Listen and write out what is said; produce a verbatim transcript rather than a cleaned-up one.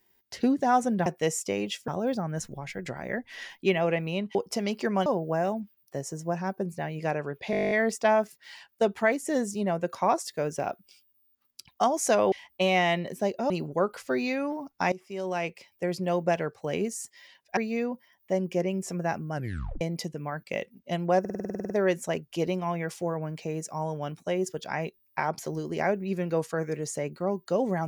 two thousand dollars at this stage for dollars on this washer dryer. You know what I mean? To make your money. Oh, well, this is what happens now. You got to repair stuff. The prices, you know, the cost goes up. Also, and it's like, oh, any work for you? I feel like there's no better place for you than getting some of that money into the market. And whether it's like getting all your four oh one k's all in one place, which I absolutely, I would even go further to say, girl, go round